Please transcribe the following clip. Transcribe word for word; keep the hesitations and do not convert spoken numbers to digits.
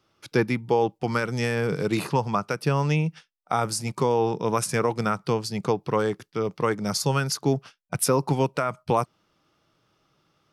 vtedy bol pomerne rýchlo hmatateľný a vznikol vlastne rok na to vznikol projekt, projekt na Slovensku a celkovo tá platforma